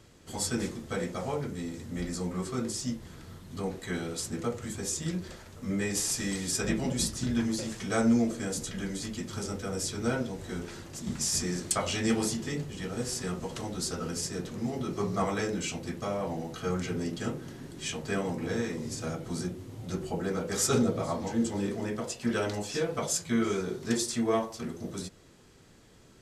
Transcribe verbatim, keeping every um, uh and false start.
Les Français n'écoutent pas les paroles, mais, mais les anglophones, si. Donc euh, ce n'est pas plus facile, mais ça dépend du style de musique. Là, nous, on fait un style de musique qui est très international, donc euh, c'est par générosité, je dirais, c'est important de s'adresser à tout le monde. Bob Marley ne chantait pas en créole jamaïcain, il chantait en anglais, et ça a posé de problème à personne, apparemment. On est, on est particulièrement fiers parce que Dave Stewart, le compositeur,